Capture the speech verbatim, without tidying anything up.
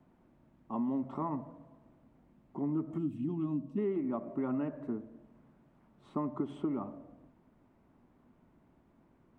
en montrant qu'on ne peut violenter la planète sans que cela